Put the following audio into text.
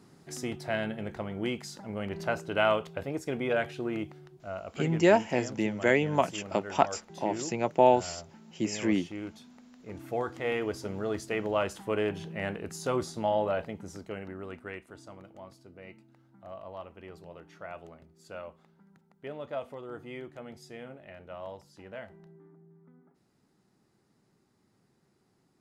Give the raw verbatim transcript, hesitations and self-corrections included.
C ten in the coming weeks. I'm going to test it out. I think it's going to be actually uh, a pretty India good has been very much a part of Singapore's uh, history. Shoot in four K with some really stabilized footage, and it's so small that I think this is going to be really great for someone that wants to make uh, a lot of videos while they're traveling. So be on the lookout for the review coming soon, and I'll see you there.